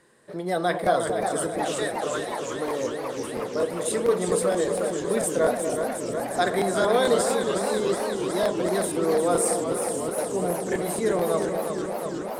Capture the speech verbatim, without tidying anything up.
Меня наказывать и запрещать проводить эфир. Поэтому сегодня мы с вами быстро организовались, и я приветствую вас к такому импровизированному